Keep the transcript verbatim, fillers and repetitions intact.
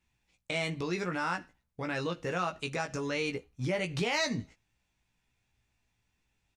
And believe it or not, when I looked it up, it got delayed yet again.